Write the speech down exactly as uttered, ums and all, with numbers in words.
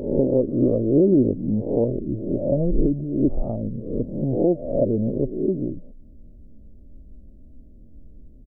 What you are really looking for is to enter into the time of simple pattern of figures.